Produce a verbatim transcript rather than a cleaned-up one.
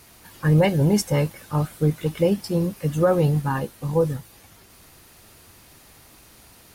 I made the mistake of replicating a drawing by Rodin.